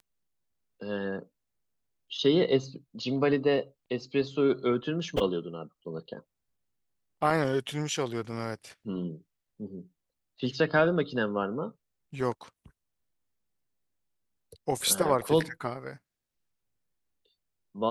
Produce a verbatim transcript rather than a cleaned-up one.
Ee, şeyi es Cimbali'de espressoyu öğütülmüş mü alıyordun abi kullanırken? Aynen öğütülmüş alıyordum, evet. Hmm. Hı hı. Filtre kahve makinen var mı? Yok. Ofiste Ee, var filtre cold kahve.